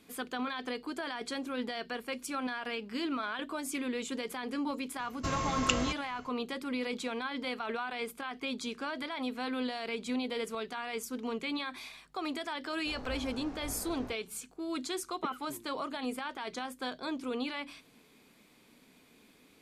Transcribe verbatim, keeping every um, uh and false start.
Săptămâna trecută, la Centrul de Perfecționare Gâlma al Consiliului Județean Dâmbovița a avut loc o întâlnire a Comitetului Regional de Evaluare Strategică de la nivelul Regiunii de Dezvoltare Sud-Muntenia, comitet al cărui președinte sunteți. Cu ce scop a fost organizată această întrunire?